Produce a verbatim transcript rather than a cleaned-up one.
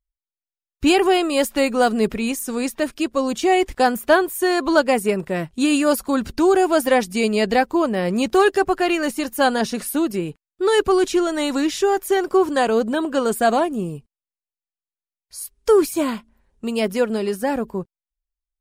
Первое место и главный приз выставки получает Констанция Благозенко. Ее скульптура «Возрождение дракона» не только покорила сердца наших судей, но и получила наивысшую оценку в народном голосовании. «Стуся!» — меня дернули за руку,